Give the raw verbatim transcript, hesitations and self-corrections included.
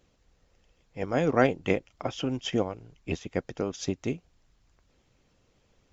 Am I right that Asuncion is a capital city?